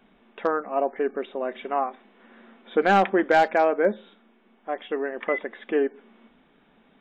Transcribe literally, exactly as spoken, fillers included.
turn auto paper selection off. So now if we back out of this, actually we're going to press escape